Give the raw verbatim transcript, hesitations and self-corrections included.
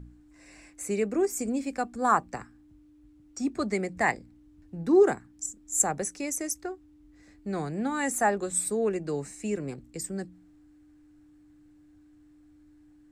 Cerebro significa plata, tipo de metal. Dura, ¿sabes qué es esto? No, no es algo sólido o firme, es una